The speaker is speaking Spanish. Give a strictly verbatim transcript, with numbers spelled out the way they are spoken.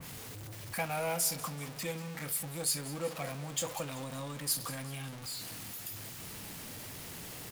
Canadá se convirtió en un refugio seguro para muchos colaboradores ucranianos.